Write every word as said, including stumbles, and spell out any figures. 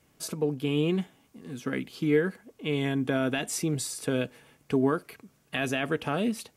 Adjustable gain is right here, and uh, that seems to, to work as advertised.